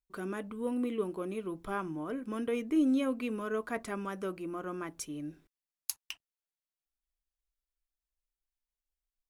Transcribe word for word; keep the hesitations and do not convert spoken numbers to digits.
duka maduong' miluongo ni Rupaa Mall mondo idhi inyiew gimoro kata madho gimoro matin.